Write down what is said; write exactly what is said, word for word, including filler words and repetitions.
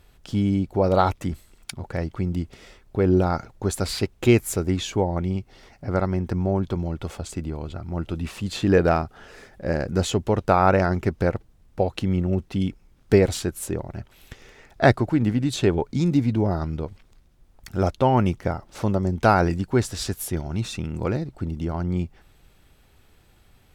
chi quadrati, ok? Quindi quella, questa secchezza dei suoni è veramente molto molto fastidiosa, molto difficile da, eh, da sopportare anche per pochi minuti per sezione. Ecco, quindi vi dicevo, individuando la tonica fondamentale di queste sezioni singole, quindi di ogni